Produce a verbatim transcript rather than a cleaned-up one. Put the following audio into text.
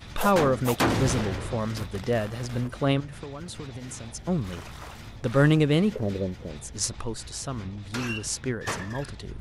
The power of making visible the forms of the dead has been claimed for one sort of incense only. The burning of any kind of incense is supposed to summon viewless spirits in multitudes.